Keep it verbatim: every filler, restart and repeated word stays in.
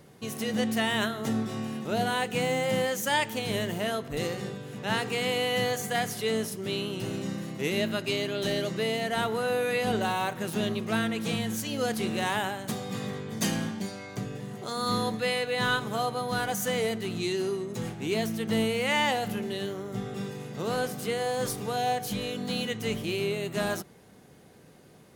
To the town, well, I guess I can't help it. I guess that's just me. If I get a little bit, I worry a lot, 'cause when you're blind, you can't see what you got. Oh, baby, I'm hoping what I said to you yesterday afternoon was just what you needed to hear, 'cause